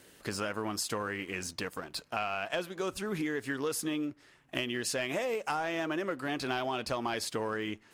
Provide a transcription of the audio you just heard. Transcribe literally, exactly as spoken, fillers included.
because everyone's story is different. Uh, as we go through here, if you're listening and you're saying, hey, I am an immigrant and I want to tell my story,